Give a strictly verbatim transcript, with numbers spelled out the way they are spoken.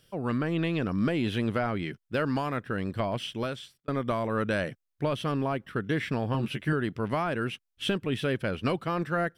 remaining an amazing value. Their monitoring costs less than a dollar a day. Plus, unlike traditional home security providers, SimpliSafe has no contract,